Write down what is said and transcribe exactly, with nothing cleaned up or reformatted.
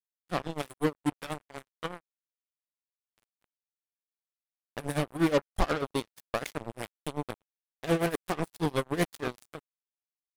telling us what we've done on earth, and that we are part of the expression of that kingdom. And when it comes to the riches of